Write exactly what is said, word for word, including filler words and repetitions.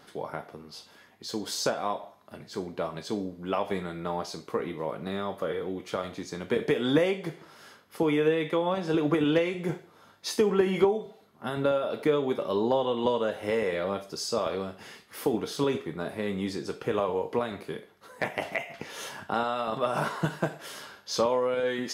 what happens. It's all set up and it's all done. It's all loving and nice and pretty right now, but it all changes in a bit. A bit of leg for you there, guys. A little bit of leg. Still legal. And uh, a girl with a lot, a lot of hair, I have to say. Uh, fall asleep in that hair and use it as a pillow or a blanket. um, uh, sorry.